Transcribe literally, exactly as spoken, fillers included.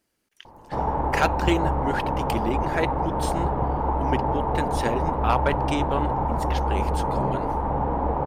Katrin möchte die Gelegenheit nutzen, um mit potenziellen Arbeitgebern ins Gespräch zu kommen.